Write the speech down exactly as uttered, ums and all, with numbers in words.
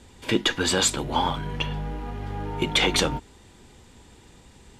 Fit to possess the wand, it takes a